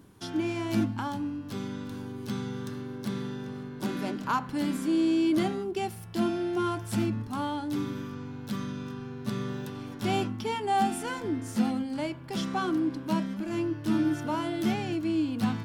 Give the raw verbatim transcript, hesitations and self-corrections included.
Näher ihm an. Und wenn Apfelsinen, Gift und Marzipan, die Kinder sind so leib gespannt, was bringt uns Walde